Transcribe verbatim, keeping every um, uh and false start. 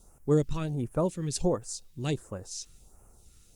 whereupon he fell from his horse, lifeless.